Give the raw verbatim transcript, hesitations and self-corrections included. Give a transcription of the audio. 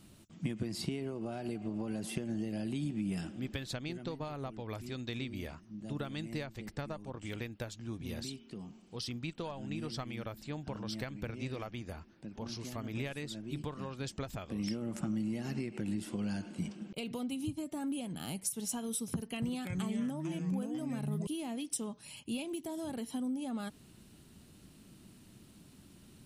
Mi pensamiento va a la población de Libia, duramente afectada por violentas lluvias. Os invito a uniros a mi oración por los que han perdido la vida, por sus familiares y por los desplazados. El pontífice también ha expresado su cercanía al noble pueblo marroquí, ha dicho, y ha invitado a rezar un día más